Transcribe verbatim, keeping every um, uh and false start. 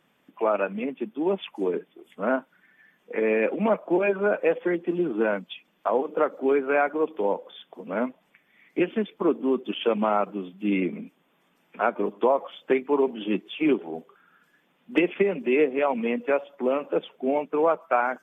claramente duas coisas, né? É, uma coisa é fertilizante, a outra coisa é agrotóxico, né? Esses produtos chamados de agrotóxicos têm por objetivo defender realmente as plantas contra o ataque